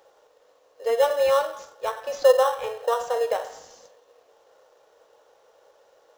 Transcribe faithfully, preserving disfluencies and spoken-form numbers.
Jajangmyeon, Yakisoba, and Quesadillas.